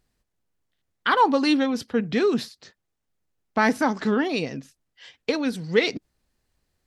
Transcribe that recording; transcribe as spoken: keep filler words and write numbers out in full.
I don't believe it was produced by South Koreans. It was written